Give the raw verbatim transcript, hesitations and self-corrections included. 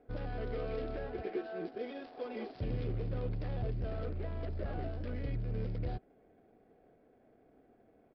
Biggest funny shit, get no cash out, cash out, streets in the sky.